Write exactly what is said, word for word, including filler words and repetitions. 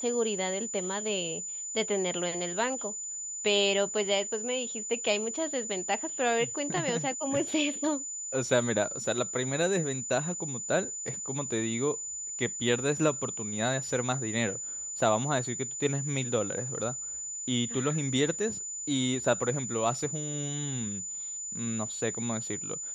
seguridad el tema de, de tenerlo en el banco. Pero pues ya después me dijiste que hay muchas desventajas, pero a ver, cuéntame, o sea, ¿cómo es eso? O sea, mira, o sea, la primera desventaja como tal es como te digo, que pierdes la oportunidad de hacer más dinero. O sea, vamos a decir que tú tienes mil dólares, ¿verdad? Y tú los inviertes y, o sea, por ejemplo, haces un, no sé cómo decirlo.